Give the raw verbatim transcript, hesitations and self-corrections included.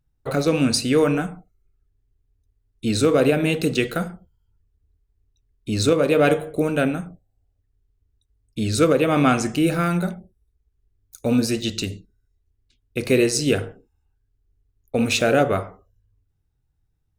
abakazi omu nsi yoona, eizooba ry'ametegyeka, eizooba ry'abarikukundana, eizooba ry'amamanzi g'ihanga, omuzigiti, ekereziya, omusharaba,